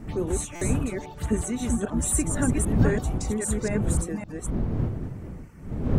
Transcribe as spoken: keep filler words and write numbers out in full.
Street positions on six hundred thirty-two square meters.